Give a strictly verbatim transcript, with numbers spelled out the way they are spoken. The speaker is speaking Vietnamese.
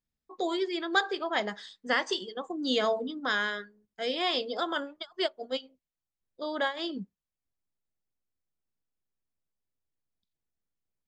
túi cái gì nó mất thì có phải là giá trị thì nó không nhiều, nhưng mà ấy ấy, nhỡ mà nhỡ việc của mình. Ừ đấy.